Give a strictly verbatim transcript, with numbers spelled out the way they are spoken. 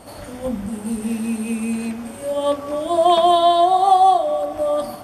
Amin ya Allah.